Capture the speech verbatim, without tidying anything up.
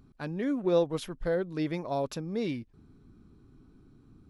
A new will was prepared, leaving all to me.